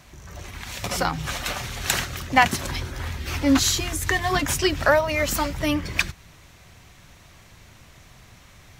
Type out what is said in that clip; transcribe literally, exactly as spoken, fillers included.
So that's fine. And she's gonna like sleep early or something.